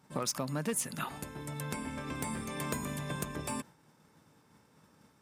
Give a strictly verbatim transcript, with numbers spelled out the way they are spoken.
polską medycyną.